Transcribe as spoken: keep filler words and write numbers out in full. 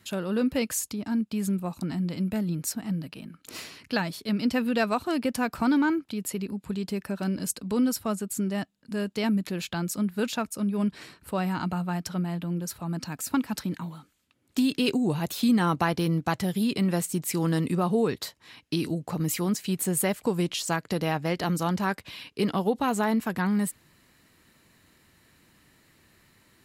Joel Olympics, die an diesem Wochenende in Berlin zu Ende gehen. Gleich im Interview der Woche Gitta Konnemann. Die C D U-Politikerin ist Bundesvorsitzende der Mittelstands- und Wirtschaftsunion. Vorher aber weitere Meldungen des Vormittags von Katrin Aue. Die E U hat China bei den Batterieinvestitionen überholt. E U-Kommissionsvize Šefčovič sagte der Welt am Sonntag, in Europa seien vergangenes